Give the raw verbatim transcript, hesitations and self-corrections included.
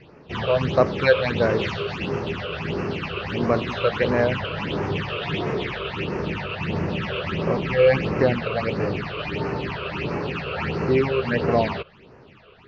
From subscribe nya guys, membantu subscribe nya. Oke, sekian terima kasih. See you next vlog.